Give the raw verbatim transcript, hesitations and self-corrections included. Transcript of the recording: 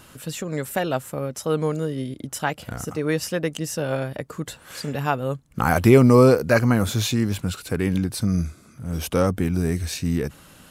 inflationen jo falder for tredje måned i, i træk, ja. Så det er jo slet ikke lige så akut, som det har været. Nej, og det er jo noget, der kan man jo så sige, hvis man skal tage det ind i lidt sådan øh, større billede, ikke, at sige, at